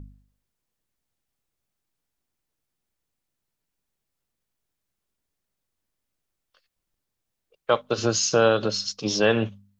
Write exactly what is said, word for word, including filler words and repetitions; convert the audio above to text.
Ich glaube, das ist, äh, das ist die Zen.